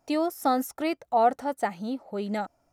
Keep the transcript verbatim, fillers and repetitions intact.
त्यो संस्कृत अर्थ चाहिँ होइन।